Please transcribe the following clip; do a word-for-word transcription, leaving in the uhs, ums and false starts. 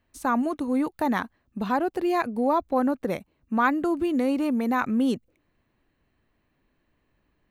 ᱥᱟᱹᱢᱩᱫ ᱦᱩᱭᱩᱜ ᱠᱟᱱᱟ ᱵᱷᱟᱨᱚᱛ ᱨᱮᱭᱟᱜ ᱜᱳᱣᱟ ᱯᱚᱱᱚᱛ ᱨᱮ ᱢᱟᱱᱰᱳᱵᱤ ᱱᱟᱹᱭ ᱨᱮ ᱢᱮᱱᱟᱜ ᱢᱤᱫ